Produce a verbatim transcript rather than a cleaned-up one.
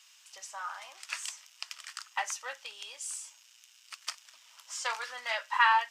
designs. As for these, so were the notepads.